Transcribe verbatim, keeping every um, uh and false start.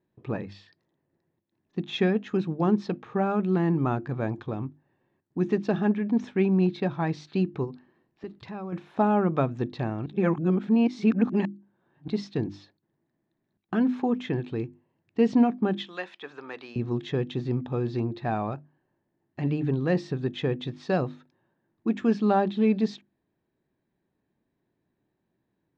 place. The church was once a proud landmark of Anklam, with its one hundred three metre high steeple that towered far above the town distance. Unfortunately, there's not much left of the medieval church's imposing tower, and even less of the church itself, which was largely destroyed.